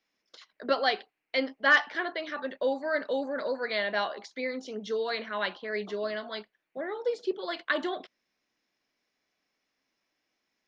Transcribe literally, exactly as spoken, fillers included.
But, like and that kind of thing happened over and over and over again about experiencing joy and how I carry joy, and I'm like, "What are all these people like, I don't"